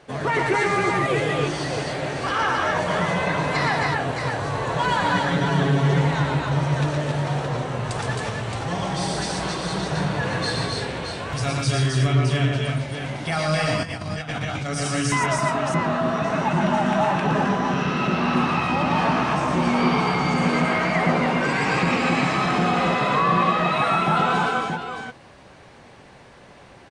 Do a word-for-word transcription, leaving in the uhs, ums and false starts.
Galileo. That was a racist.